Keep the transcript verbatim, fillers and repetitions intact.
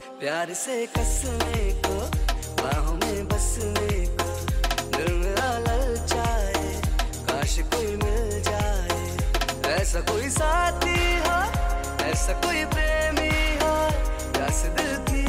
प्यार से कसने को, बाहों में बसने को, दिल मेरा ललचाए, काश कोई मिल जाए। ऐसा कोई साथी हो, ऐसा कोई प्रेमी हो, प्यास दिल की